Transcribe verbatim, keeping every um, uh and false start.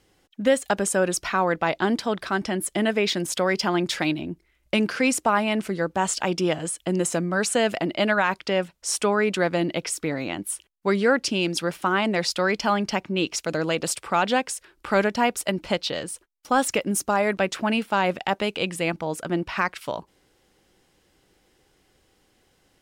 This episode is powered by Untold Content's Innovation Storytelling Training. Increase buy-in for your best ideas in this immersive and interactive, story-driven experience, where your teams refine their storytelling techniques for their latest projects, prototypes, and pitches, plus get inspired by twenty-five epic examples of impactful,